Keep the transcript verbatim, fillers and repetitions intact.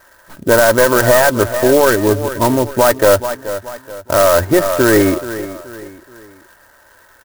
that I've ever had before. It was almost like a uh, history